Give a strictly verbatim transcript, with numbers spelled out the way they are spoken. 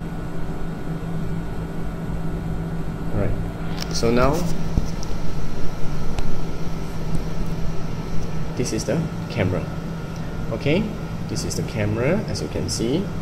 Alright, so now this is the camera. Okay, this is the camera, as you can see.